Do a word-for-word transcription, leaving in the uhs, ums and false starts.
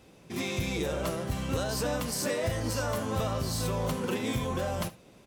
Les encens amb el somriure.